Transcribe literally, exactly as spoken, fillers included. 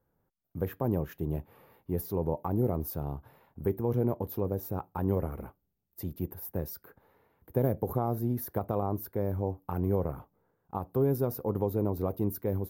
Ve španělštině je slovo añoranza vytvořeno od slovesa añorar, cítit stesk, které pochází z katalánského añora, a to je zas odvozeno z latinského